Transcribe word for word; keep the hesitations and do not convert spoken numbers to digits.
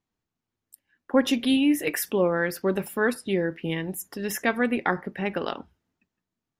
Portuguese explorers were the first Europeans to discover the archipelago.